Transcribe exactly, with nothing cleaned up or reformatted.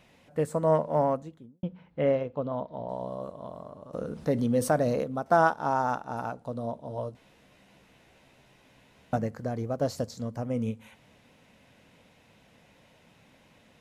でその時期に、えー、この天に召され、またあこのまで下り、私たちのために